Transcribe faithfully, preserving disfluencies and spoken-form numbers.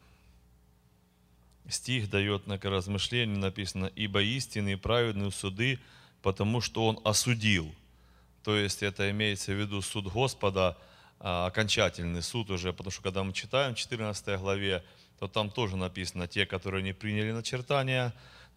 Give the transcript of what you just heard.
стих дает на размышление, написано: «Ибо истинный и праведный суды, потому что Он осудил». То есть это имеется в виду суд Господа, окончательный суд уже, потому что когда мы читаем в четырнадцатой главе, то там тоже написано: те, которые не приняли начертания